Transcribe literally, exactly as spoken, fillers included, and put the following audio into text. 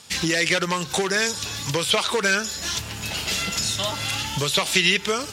Il y a également Colin. Bonsoir Colin. Bonsoir. Bonsoir Philippe.